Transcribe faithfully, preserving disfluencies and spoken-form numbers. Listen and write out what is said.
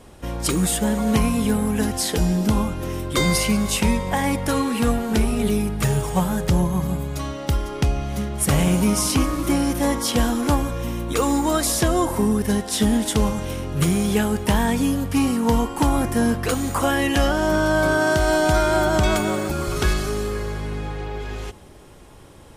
就算没有了承诺，用心去爱都有美丽的花朵。在你心底的角落，有我守护的执着。你要答应比我过得更快乐。